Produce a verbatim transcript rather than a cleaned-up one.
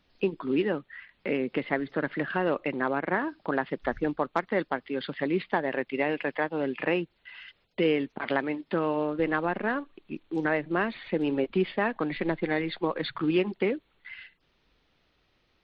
incluido, eh, que se ha visto reflejado en Navarra con la aceptación por parte del Partido Socialista de retirar el retrato del rey del Parlamento de Navarra, y una vez más se mimetiza con ese nacionalismo excluyente